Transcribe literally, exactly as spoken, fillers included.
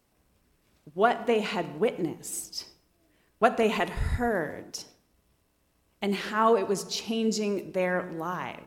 what they had witnessed, what they had heard, and how it was changing their lives.